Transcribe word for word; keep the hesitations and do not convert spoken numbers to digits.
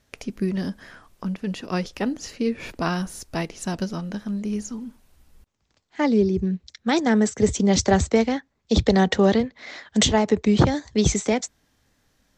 die Bühne und wünsche euch ganz viel Spaß bei dieser besonderen Lesung. Hallo ihr Lieben, mein Name ist Christina Straßberger, ich bin Autorin und schreibe Bücher, wie ich sie selbst